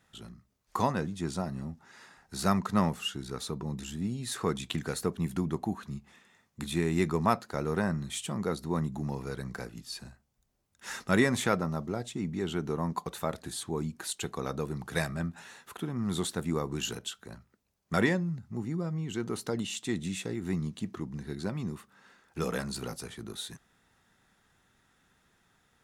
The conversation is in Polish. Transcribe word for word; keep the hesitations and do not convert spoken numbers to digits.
Konel idzie za nią, zamknąwszy za sobą drzwi, schodzi kilka stopni w dół do kuchni, gdzie jego matka, Lorraine, ściąga z dłoni gumowe rękawice. Marianne siada na blacie i bierze do rąk otwarty słoik z czekoladowym kremem, w którym zostawiła łyżeczkę. Marianne mówiła mi, że dostaliście dzisiaj wyniki próbnych egzaminów. Lorraine zwraca się do syna.